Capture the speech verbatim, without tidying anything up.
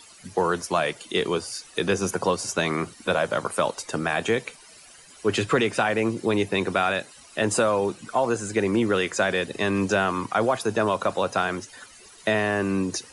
words like it was, this is the closest thing that I've ever felt to magic, which is pretty exciting when you think about it. And so all this is getting me really excited. And um, I watched the demo a couple of times, and